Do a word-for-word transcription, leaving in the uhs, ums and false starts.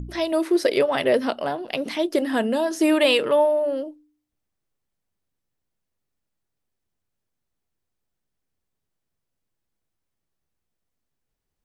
Thấy núi Phú Sĩ ở ngoài đời thật lắm, anh thấy trên hình nó siêu đẹp luôn.